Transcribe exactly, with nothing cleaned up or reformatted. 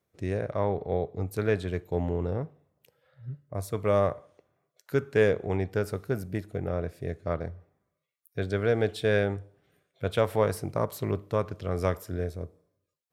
au o înțelegere comună asupra câte unități sau câți bitcoin are fiecare. Deci de vreme ce pe acea foaie sunt absolut toate tranzacțiile sau